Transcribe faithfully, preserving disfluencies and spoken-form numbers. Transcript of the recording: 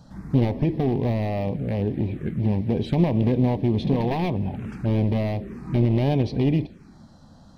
you know, people, uh, uh, you know, some of them didn't know if he was still alive or not. And, uh, and the man is eighty.